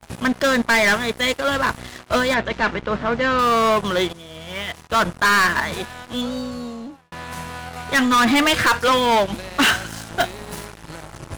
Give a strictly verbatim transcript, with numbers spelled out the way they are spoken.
มันเกินไปแล้วไงเจ๊ก็เลยแบบเอออยากจะกลับไปตัวเท่าเดิมอะไรอย่างเงี้ยก่อนตายอืมอย่างน้อยให้ไม่ขับลง